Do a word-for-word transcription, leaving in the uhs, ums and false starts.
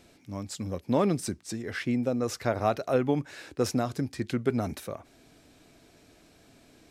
neunzehnhundertneunundsiebzig erschien dann das Karat-Album, das nach dem Titel benannt war.